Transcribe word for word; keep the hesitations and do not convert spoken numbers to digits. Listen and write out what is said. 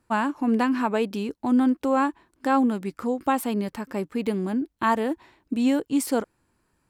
हमदां हाबाय दि अनन्तआ गावनो बिखौ बासायनो थाखाय फैदोंमोन आरो बियो इसोर।